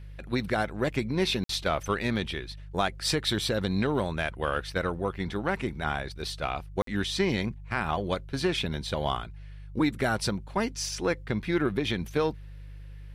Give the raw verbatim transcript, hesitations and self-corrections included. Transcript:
We've got recognition stuff for images, like six or seven neural networks that are working to recognize the stuff, what you're seeing, how, what position, and so on. We've got some quite slick computer vision filters